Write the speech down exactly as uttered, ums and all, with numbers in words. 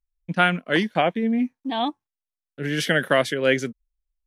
time. Are you copying me? No. Or are you just going to cross your legs and